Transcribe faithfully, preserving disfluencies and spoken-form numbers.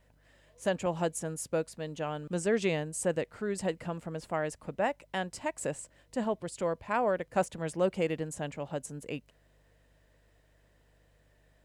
Central Hudson spokesman John Mazurjian said that crews had come from as far as Quebec and Texas to help restore power to customers located in Central Hudson's eight